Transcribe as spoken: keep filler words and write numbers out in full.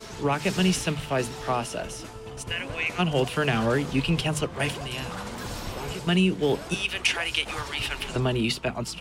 Rocket Money simplifies the process. Instead of waiting on hold for an hour, you can cancel it right from the app. Rocket Money will even try to get you a refund for the money you spent on